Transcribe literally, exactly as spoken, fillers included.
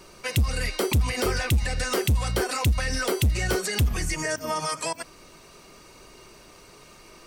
Me corre, a mí no le mira, te doy fuego hasta romperlo. Quiero sin lápiz y miedo, vamos a comer.